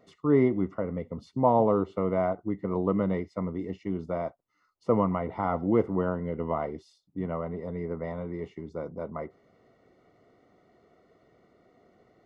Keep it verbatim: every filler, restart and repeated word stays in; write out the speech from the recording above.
street. We've tried to make them smaller so that we could eliminate some of the issues that someone might have with wearing a device, you know, any any of the vanity issues that that might